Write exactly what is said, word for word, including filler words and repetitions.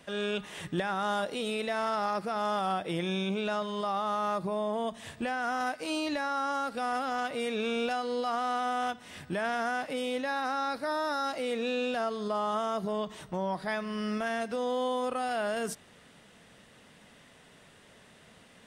لا إله إلا الله لا إله إلا الله لا إله إلا الله محمد رسول